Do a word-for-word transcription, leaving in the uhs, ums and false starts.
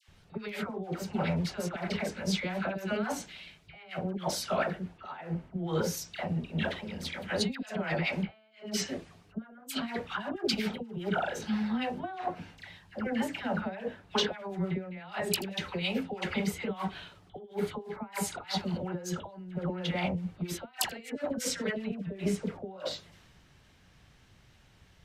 which was pointing to like text Instagram photos and this, and we're not so open to buy wallets and you know take Instagram photos. You guys know what I mean? And my mum's like, I would definitely wear those. And I'm like, well, I've got a discount code, which I will reveal now as Emma twenty for twenty percent off all full price item orders on the Lorna Jane website. So these are called the Serenity Booty Support